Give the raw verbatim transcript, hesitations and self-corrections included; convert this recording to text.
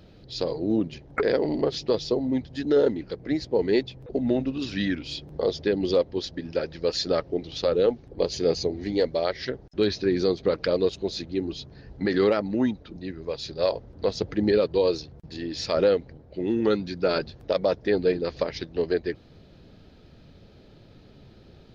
saúde, é uma situação muito dinâmica, principalmente o mundo dos vírus. Nós temos a possibilidade de vacinar contra o sarampo, a vacinação vinha baixa. Dois, três anos para cá nós conseguimos melhorar muito o nível vacinal. Nossa primeira dose de sarampo, com um ano de idade, está batendo aí na faixa de noventa e quatro